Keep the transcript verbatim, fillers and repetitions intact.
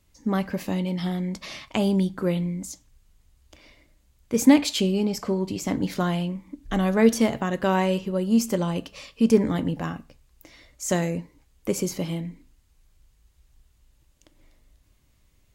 Microphone in hand, Amy grins. This next tune is called You Sent Me Flying, and I wrote it about a guy who I used to like who didn't like me back. So, this is for him.